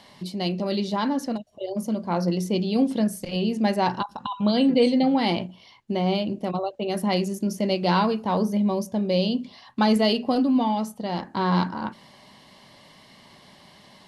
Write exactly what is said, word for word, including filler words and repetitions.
né? Então ele já nasceu na França, no caso, ele seria um francês, mas a, a- a mãe dele não é, né? Então ela tem as raízes no Senegal e tal, os irmãos também. Mas aí quando mostra a,